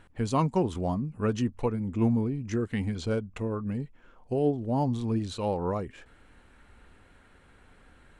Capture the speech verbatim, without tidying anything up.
His uncle's one, Reggie put in gloomily, jerking his head toward me. Old Walmsley's all right.